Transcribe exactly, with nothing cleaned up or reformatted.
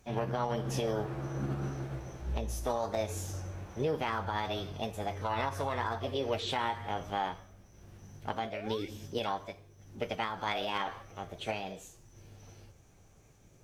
And we're going to install this new valve body into the car. And I also want to, I'll give you a shot of, uh, of underneath, you know, the, with the valve body out of the trans.